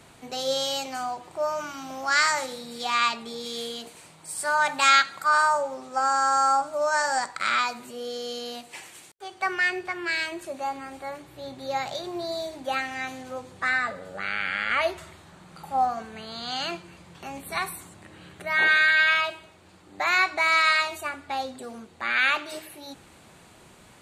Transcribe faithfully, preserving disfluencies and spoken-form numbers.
dinukum waliyadin. Shadaqallahul azim. Teman-teman sudah nonton video ini, jangan lupa like, comment, and subscribe. Bye bye, sampai jumpa di video